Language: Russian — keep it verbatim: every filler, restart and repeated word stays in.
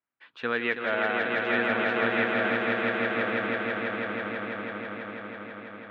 Человека.